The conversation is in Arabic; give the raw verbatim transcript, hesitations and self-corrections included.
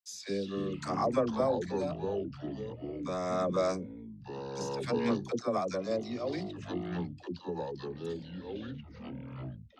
بس ال كعضل بقى وكده ب ب باستفاد من الكتلة العضلية دي أوي.